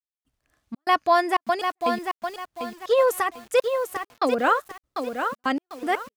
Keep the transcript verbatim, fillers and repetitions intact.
मलाई पन्जा पनि के यो साँच्चै हो र?